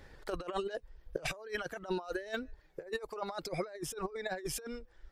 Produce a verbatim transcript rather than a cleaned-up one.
daran leh xooliina ka dhamaadeen iyaguna maanta waxba haysan hooyina haysan